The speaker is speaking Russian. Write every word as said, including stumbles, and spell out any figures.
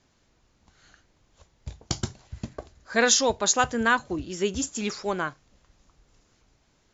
хорошо пошла ты нахуй и зайди с телефона